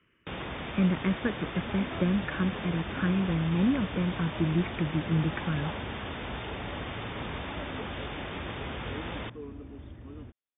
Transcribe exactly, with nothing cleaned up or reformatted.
and the effort to assess them comes at a time when many of them are believed to be in decline.